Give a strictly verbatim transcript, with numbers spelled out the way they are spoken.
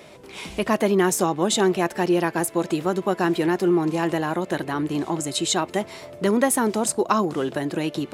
Ekaterina Sobo și-a încheiat cariera ca sportivă după campionatul mondial de la Rotterdam din optzeci și șapte, de unde s-a întors cu aurul pentru echipă.